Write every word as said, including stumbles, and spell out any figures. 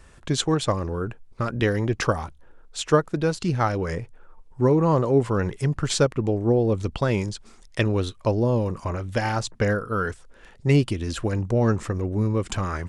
his horse onward, not daring to trot, struck the dusty highway, rode on over an imperceptible roll of the plains, and was alone on a vast bare earth, naked as when born from the womb of time.